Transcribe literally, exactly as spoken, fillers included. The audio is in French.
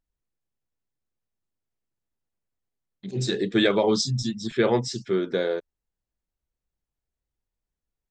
En fait, il y a- il peut y avoir aussi di- différents types d'a-